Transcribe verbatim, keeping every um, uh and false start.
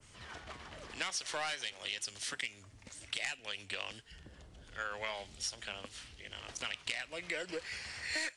Not surprisingly, it's a freaking Gatling gun. Or, well, some kind of, you know, it's not a Gatling gun, but